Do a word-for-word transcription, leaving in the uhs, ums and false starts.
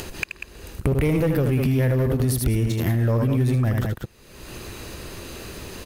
To obtain the recovery key, head over to this page and log in using MicroStrategy.